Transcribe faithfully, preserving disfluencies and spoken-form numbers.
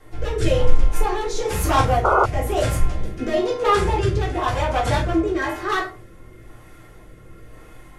तुमचे सहर्ष स्वागत. तसेच दैनिक नामधारीच्या दहाव्या वर्धापन दिनास हात